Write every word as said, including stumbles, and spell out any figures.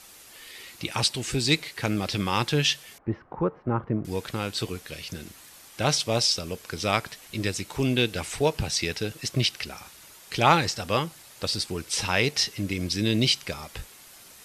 Die Astrophysik kann mathematisch bis kurz nach dem Urknall zurückrechnen. Das, was, salopp gesagt, in der Sekunde davor passierte, ist nicht klar. Klar ist aber, dass es wohl Zeit in dem Sinne nicht gab.